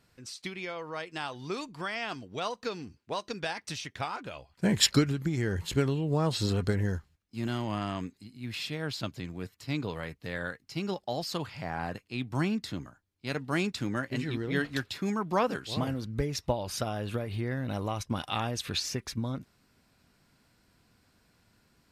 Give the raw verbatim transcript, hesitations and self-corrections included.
In studio right now, Lou Gramm, welcome. Welcome back to Chicago. Thanks. Good to be here. It's been a little while since I've been here. You know, um, you share something with Tingle right there. Tingle also had a brain tumor. He had a brain tumor, Did and you really? you're, you're tumor brothers. Wow. Mine was baseball size right here, and I lost my eyes for six months.